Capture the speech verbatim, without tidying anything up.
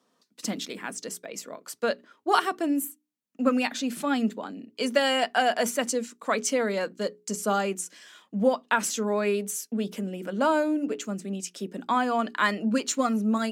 potentially hazardous space rocks. But what happens when we actually find one? Is there a, a set of criteria that decides what asteroids we can leave alone, which ones we need to keep an eye on, and which ones might